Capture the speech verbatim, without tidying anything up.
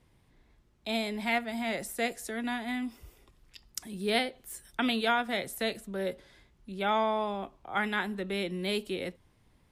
and haven't had sex or nothing yet. I mean, y'all have had sex, but y'all are not in the bed naked.